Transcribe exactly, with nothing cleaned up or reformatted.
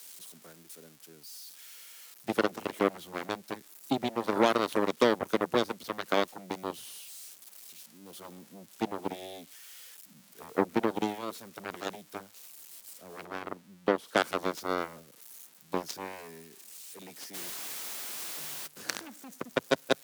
los compré en diferentes, diferentes regiones obviamente, y vinos de guarda sobre todo, porque no puedes empezar a acabar con vinos, no sé, un, un Pinot Gris, un Pinot Gris de Santa Margarita, a guardar dos cajas de, esa, de ese elixir.